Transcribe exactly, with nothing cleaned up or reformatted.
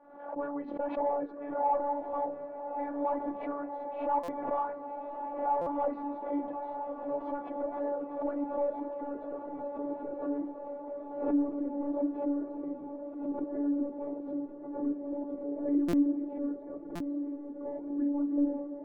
Where we specialize in auto, home, and life insurance, shopping and buying. Our licensed agents will search and compare twenty plus insurance companies for the country. Are you looking for an insurance agent to compare your policy with multiple A-rated insurance companies? Call three one four